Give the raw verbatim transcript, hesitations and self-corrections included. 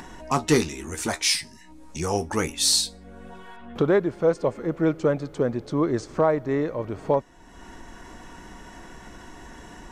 Our daily reflection, Your Grace. Today, the first of April twenty twenty-two, is Friday of the fourth